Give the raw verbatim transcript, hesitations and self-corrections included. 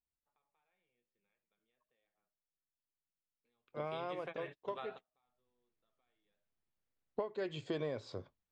Um pouquinho Ah, mas então diferente do qual que é, vatapá do, da Bahia. qual que é a diferença?